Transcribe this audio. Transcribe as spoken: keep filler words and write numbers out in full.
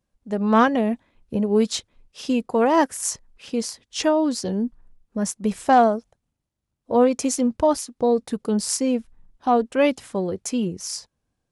The manner in which he corrects his chosen must be felt, or it is impossible to conceive how dreadful it is.